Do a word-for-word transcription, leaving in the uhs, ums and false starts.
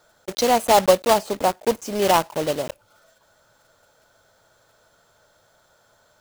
Tăcerea se abătu asupra curții miracolelor.